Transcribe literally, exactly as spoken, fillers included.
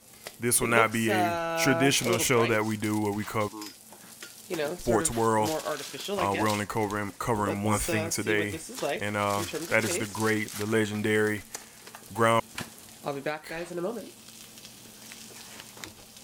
This will not be a uh, traditional show that we do where we cover, you know, sports world. More artificial, I uh, guess. We're only covering covering Let's, one thing uh, today, like and uh, that is the great, the legendary ground. I'll be back, guys, in a moment.